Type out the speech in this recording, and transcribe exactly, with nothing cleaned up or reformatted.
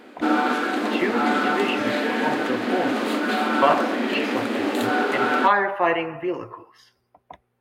Two divisions were also formed, but each was fitted in firefighting vehicles.